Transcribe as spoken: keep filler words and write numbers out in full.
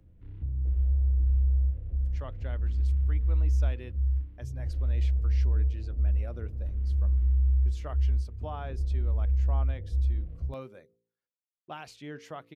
truck drivers is frequently cited as an explanation for shortages of many other things, from construction supplies to electronics to clothing. Last year, trucking